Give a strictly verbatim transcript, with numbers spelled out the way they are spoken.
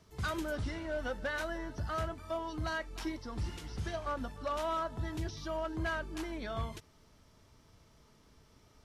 I'm the king of the balance, on a boat like ketones. If you spill on the floor, then you're sure not me, oh.